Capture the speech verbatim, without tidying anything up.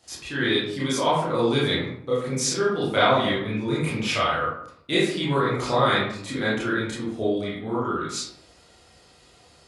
period, he was offered a living of considerable value in Lincolnshire, if he were inclined to enter into holy orders.